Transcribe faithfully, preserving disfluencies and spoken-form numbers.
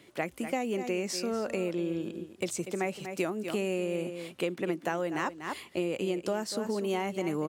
práctica y entre eso el, el sistema de gestión que, que he implementado en A P P eh, y en todas sus unidades de negocio.